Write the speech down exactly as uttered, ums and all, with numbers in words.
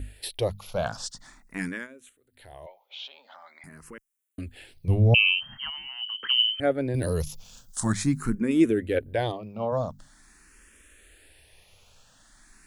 stuck fast. And as for the cow, she hung halfway down the wall of heaven and earth, for she could neither get down nor up.